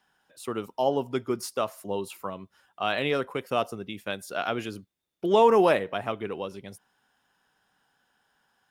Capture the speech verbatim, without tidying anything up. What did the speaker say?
sort of all of the good stuff flows from. Uh, any other quick thoughts on the defense? I was just blown away by how good it was against